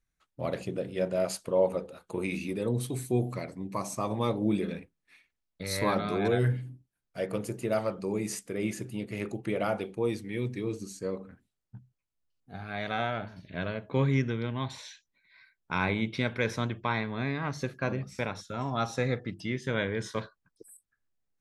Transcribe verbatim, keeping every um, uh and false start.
A hora que da- ia dar as provas, a corrigida era um sufoco, cara. Não passava uma agulha, velho. É, não, era. Suador. Aí quando você tirava dois, três, você tinha que recuperar depois. Meu Deus do céu, cara. Ah, era, era corrida, viu? Nossa. Aí tinha pressão de pai e mãe. Ah, você ficar de Nossa. recuperação, ah, você repetir, você vai ver só.